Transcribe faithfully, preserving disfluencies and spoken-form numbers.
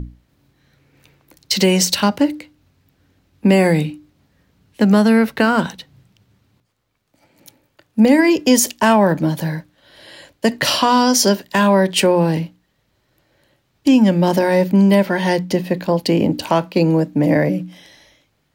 Today's topic, Mary, the Mother of God. Mary is our mother, the cause of our joy. Being a mother, I have never had difficulty in talking with Mary,